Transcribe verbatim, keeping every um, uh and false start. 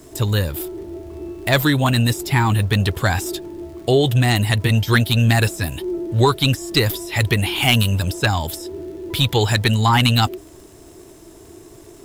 to live. Everyone in this town had been depressed. Old men had been drinking medicine. Working stiffs had been hanging themselves. People had been lining up